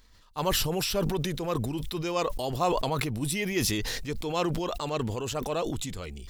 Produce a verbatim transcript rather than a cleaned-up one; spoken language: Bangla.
আমার সমস্যার প্রতি তোমার গুরুত্ব দেওয়ার অভাব আমাকে বুঝিয়ে দিয়েছে যে তোমার উপর আমার ভরসা করা উচিত হয়নি।